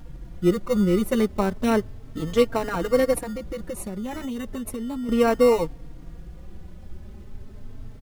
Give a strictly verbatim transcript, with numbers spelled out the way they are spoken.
இருக்கும் நெரிசலை பார்த்தால் இன்றைக்கான அலுவலக சந்திப்பிற்கு சரியான நேரத்தில் செல்ல முடியாதோ?